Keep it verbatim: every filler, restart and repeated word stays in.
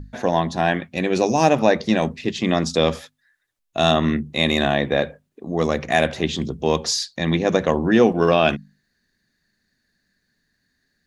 for a long time. And it was a lot of like, you know, pitching on stuff, um, Annie and I, that were like adaptations of books. And we had like a real run.